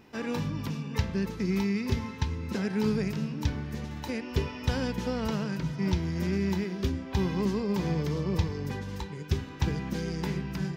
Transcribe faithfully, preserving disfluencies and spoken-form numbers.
ಅರುಂಧತಿ ತರುವೆನ್ ಎನ್ನ ಕಾಂತಿ